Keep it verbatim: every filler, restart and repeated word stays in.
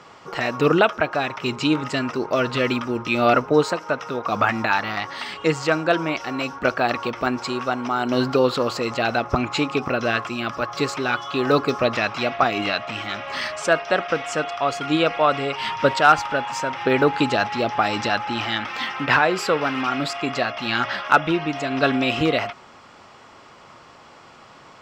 है दुर्लभ प्रकार के जीव जंतु और जड़ी बूटियों और पोषक तत्वों का भंडार है। इस जंगल में अनेक प्रकार के पंछी, वन मानुष, दो सौ से ज़्यादा पंछी की प्रजातियां, पच्चीस लाख कीड़ों की प्रजातियां पाई जाती हैं। सत्तर प्रतिशत औषधीय पौधे, पचास प्रतिशत पेड़ों की जातियां पाई जाती हैं। ढाई सौ वन मानुष की जातियां अभी भी जंगल में ही रहती